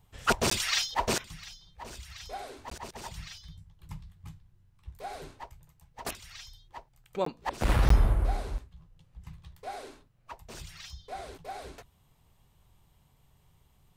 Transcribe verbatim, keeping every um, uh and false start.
Bump.